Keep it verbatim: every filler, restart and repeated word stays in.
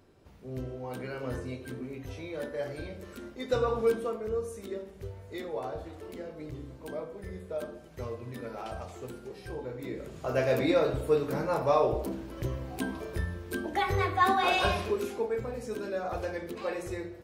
uma gramazinha aqui bonitinha, a terrinha, e tava comendo sua melancia. Eu acho que a Gabi ficou mais bonita. Não, tô brincando, a, a sua ficou show, Gabi. A da Gabi, ó, foi do carnaval. O carnaval é... As coisas ficou bem parecidas, né? A da Gabi parecia